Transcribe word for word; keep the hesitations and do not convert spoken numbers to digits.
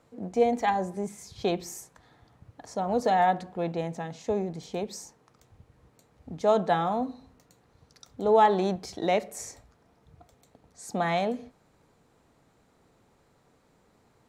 Gradient has these shapes, so I'm going to add gradient and show you the shapes. Jaw down, lower lid left, smile,